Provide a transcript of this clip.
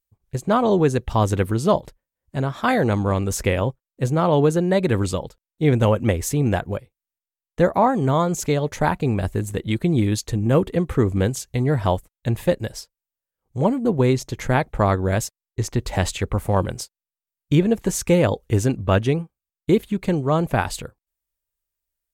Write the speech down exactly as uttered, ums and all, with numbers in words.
is not always a positive result, and a higher number on the scale is not always a negative result, even though it may seem that way. There are non-scale tracking methods that you can use to note improvements in your health and fitness. One of the ways to track progress is to test your performance. Even if the scale isn't budging, if you can run faster,